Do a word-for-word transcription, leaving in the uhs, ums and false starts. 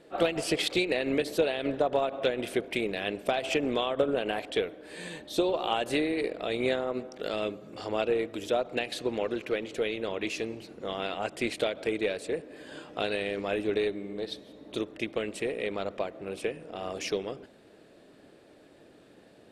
twenty sixteen and Mister Ahmedabad twenty fifteen and fashion model and actor. So आज यहाँ हमारे Gujarat next super model twenty twenty ना audition आज થી start થઈ રહ્યા છે અને મારી જોડે મિસ તૃપ્તિ પણ છે, એ મારા પાર્ટનર છે આ શોમાં.